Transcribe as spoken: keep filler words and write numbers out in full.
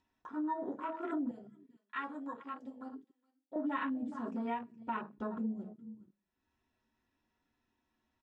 अख्राङाव अखा खोरोमदों आरो मोफ्लामदोंमोन अब्ला आंनि फिसाज्लाया बागदावदोंमोन।